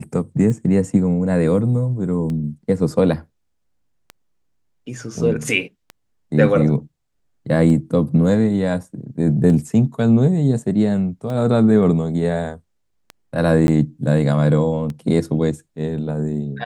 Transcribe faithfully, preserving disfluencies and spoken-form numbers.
El top diez sería así como una de horno, pero mm, eso sola. Y su sol. Un- Sí, de sí, sí, acuerdo. ya hay top nueve ya se- de- del cinco al nueve ya serían todas las otras de horno, que ya está la de, la de camarón, queso puede ser, la de